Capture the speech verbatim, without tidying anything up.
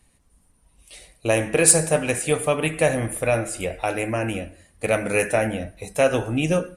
La empresa estableció fábricas en Francia, Alemania, Gran Bretaña, Estados Unidos